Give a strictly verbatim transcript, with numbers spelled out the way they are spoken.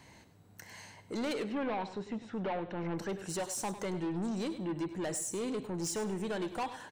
Les violences au Sud-Soudan ont engendré plusieurs centaines de milliers de déplacés. Les conditions de vie dans les camps